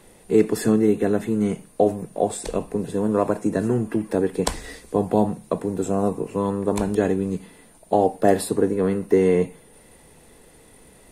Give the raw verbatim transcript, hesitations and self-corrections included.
e possiamo dire che alla fine ho, ho appunto seguendo la partita, non tutta perché poi un po' appunto sono andato, sono andato a mangiare, quindi ho perso praticamente